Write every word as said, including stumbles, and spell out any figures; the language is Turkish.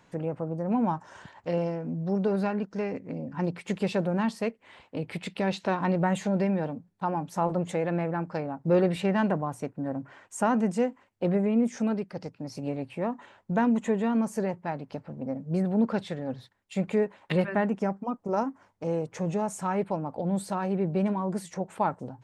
türlü yapabilirim ama e, burada özellikle e, hani küçük yaşa dönersek e, küçük yaşta hani ben şunu demiyorum, tamam saldım çayıra Mevlam kayıra, böyle bir şeyden de bahsetmiyorum. Sadece ebeveynin şuna dikkat etmesi gerekiyor. Ben bu çocuğa nasıl rehberlik yapabilirim? Biz bunu kaçırıyoruz. Çünkü Evet. rehberlik yapmakla e, çocuğa sahip olmak, onun sahibi benim algısı çok farklı.